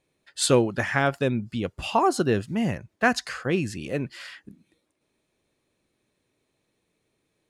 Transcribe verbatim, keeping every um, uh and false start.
So to have them be a positive, man, that's crazy. And